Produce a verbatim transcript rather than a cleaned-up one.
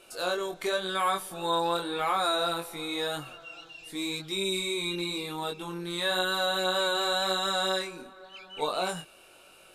أسألك العفو والعافية في ديني ودنياي وأهلي